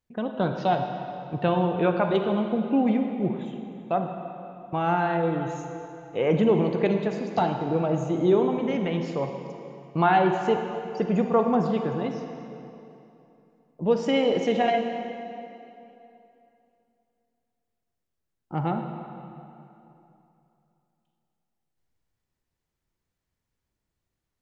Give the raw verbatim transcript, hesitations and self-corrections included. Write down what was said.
fica no tanque, sabe? Então, eu acabei que eu não concluí o curso, sabe? Mas, é, de novo, não tô querendo te assustar, entendeu? Mas eu não me dei bem só. Mas você, você pediu por algumas dicas, não é isso? Você, você já é. Aham.